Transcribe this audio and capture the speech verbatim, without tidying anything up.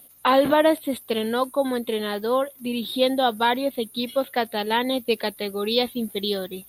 Álvarez se estrenó como entrenador dirigiendo a varios equipos catalanes de categorías inferiores.